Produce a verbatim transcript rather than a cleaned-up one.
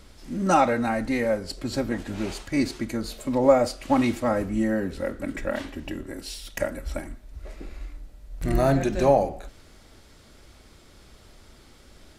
not an idea specific to this piece, because for the last twenty-five years I've been trying to do this kind of thing. And I'm the dog.